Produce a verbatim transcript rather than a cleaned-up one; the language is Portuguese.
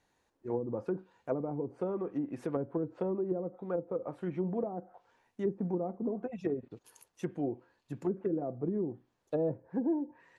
eu ando bastante, ela vai roçando e, e você vai forçando e ela começa a surgir um buraco. E esse buraco não tem jeito. Tipo, depois que ele abriu, é...